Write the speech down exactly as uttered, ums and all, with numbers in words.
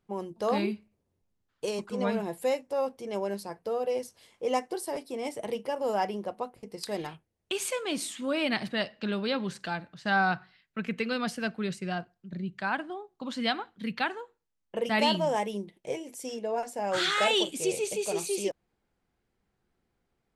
Ok, montón. Eh, oh, qué Tiene buenos guay. efectos, tiene buenos actores. El actor, ¿sabes quién es? Ricardo Darín, capaz que te suena. Ese me suena. Espera, que lo voy a buscar. O sea, porque tengo demasiada curiosidad. ¿Ricardo? ¿Cómo se llama? ¿Ricardo? Ricardo Darín. Darín. Él sí lo vas a ubicar ¡Ay! Sí, sí, porque es sí, sí, sí, sí. conocido.